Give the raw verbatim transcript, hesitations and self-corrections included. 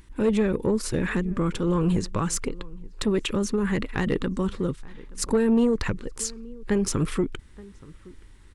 Hojo also had brought along his basket, to which Ozma had added a bottle of square meal tablets and some fruit.